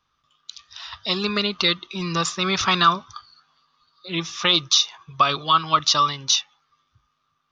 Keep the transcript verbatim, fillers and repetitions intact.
Eliminated in the semi-final repechage by one word challenge.